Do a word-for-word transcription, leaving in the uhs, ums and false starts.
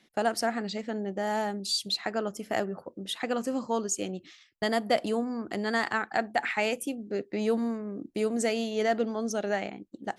فلا بصراحة أنا شايفة إن ده مش مش حاجة لطيفة قوي، خ- مش حاجة لطيفة خالص يعني. إن أنا أبدأ يوم، إن أنا أ- أبدأ حياتي ب- بيوم بيوم زي ده بالمنظر ده يعني.